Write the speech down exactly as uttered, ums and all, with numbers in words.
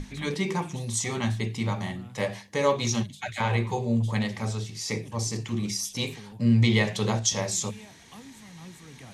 biblioteca funziona effettivamente, però bisogna pagare comunque, nel caso ci- se fosse turisti, un biglietto d'accesso.